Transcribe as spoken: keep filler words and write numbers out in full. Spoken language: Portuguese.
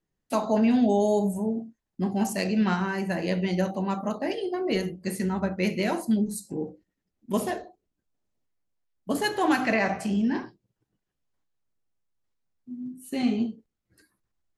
Só come um ovo, não consegue mais, aí é melhor tomar proteína mesmo, porque senão vai perder os músculos. Você, você toma creatina? Sim.